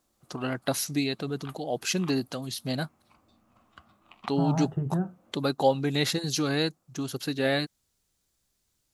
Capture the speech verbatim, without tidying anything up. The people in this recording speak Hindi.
थोड़ा टफ भी है, तो मैं तुमको ऑप्शन दे देता हूँ इसमें ना। तो हाँ हाँ जो ठीक है। तो भाई कॉम्बिनेशन जो है, जो सबसे ज्यादा